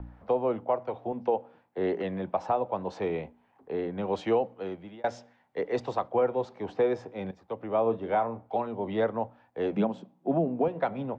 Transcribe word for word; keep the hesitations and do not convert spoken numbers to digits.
todo el cuarto junto eh, en el pasado cuando se eh, negoció, eh, dirías, eh, estos acuerdos que ustedes en el sector privado llegaron con el gobierno, eh, digamos, hubo un buen camino